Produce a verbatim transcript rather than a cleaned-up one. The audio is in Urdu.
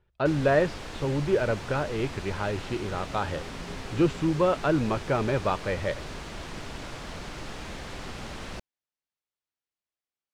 اللَّیث سعودی عرب کا ایک رہائشی علاقہ ہے جو صوبہ المکہ میں واقع ہے۔